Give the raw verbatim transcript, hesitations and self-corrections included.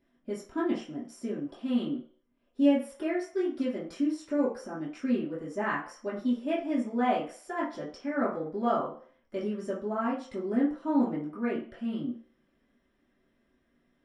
His punishment soon came. He had scarcely given two strokes on a tree with his axe when he hit his leg such a terrible blow that he was obliged to limp home in great pain.